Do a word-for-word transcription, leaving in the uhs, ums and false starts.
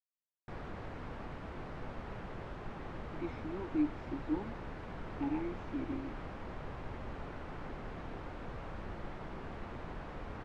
Вишневый сезон, вторая серия.